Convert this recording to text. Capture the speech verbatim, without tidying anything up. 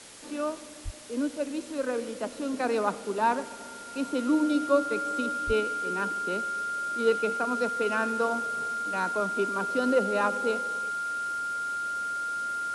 En un servicio de rehabilitación cardiovascular que es el único que existe en A C E y del que estamos esperando la confirmación desde hace